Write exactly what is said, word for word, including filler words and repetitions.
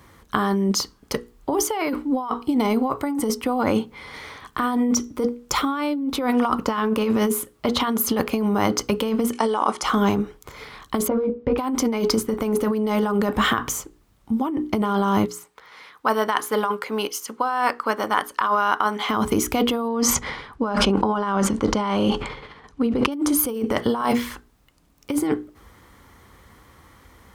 and to also what, you know, what brings us joy. And the time during lockdown gave us a chance to look inward. It gave us a lot of time. And so we began to notice the things that we no longer perhaps want in our lives, whether that's the long commutes to work, whether that's our unhealthy schedules, working all hours of the day. We begin to see that life isn't